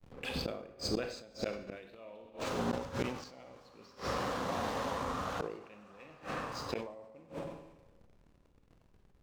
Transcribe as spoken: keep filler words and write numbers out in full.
So it's less than seven days old. The inside is just through in there, it's still open.